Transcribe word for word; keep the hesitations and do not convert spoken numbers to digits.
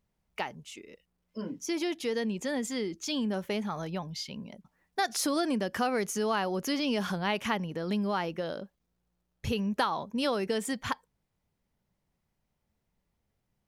感觉，嗯，所以就觉得你真的是经营的非常的用心耶。那除了你的 cover 之外，我最近也很爱看你的另外一个频道，你有一个是拍